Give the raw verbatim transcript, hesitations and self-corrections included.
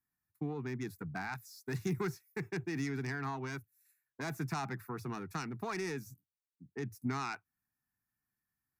pool. Maybe it's the baths that he was that he was in Harrenhal with. That's a topic for some other time. The point is, it's not